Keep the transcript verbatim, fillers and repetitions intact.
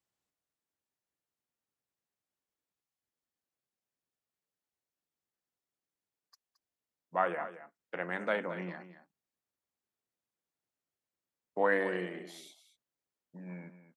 Vaya, tremenda ironía. Pues mm,